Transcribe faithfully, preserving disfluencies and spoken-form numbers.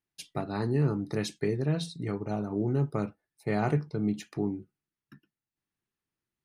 espadanya amb tres pedres, llaurada una per fer arc de mig punt.